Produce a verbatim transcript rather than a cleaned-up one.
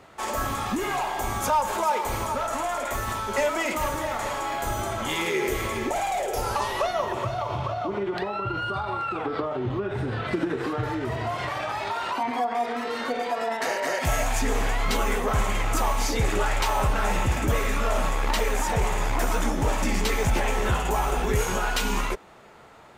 Top flight. Hear me? Yeah. We need a moment of silence, everybody. Listen to this right here. Attitude, money right, talk shit like all night. Ladies love, haters hate, cause I do what these niggas can't. And I'm wild with my E.